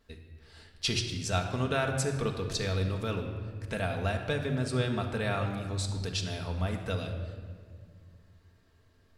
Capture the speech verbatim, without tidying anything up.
Čeští zákonodárci proto přijali novelu, která lépe vymezuje materiálního skutečného majitele.